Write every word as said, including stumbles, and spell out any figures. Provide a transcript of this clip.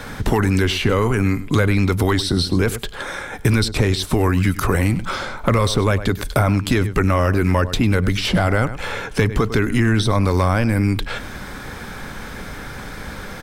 supporting this show and letting the voices lift, in this case for Ukraine. I'd also like to um, give Bernard and Martina a big shout out. They put their ears on the line and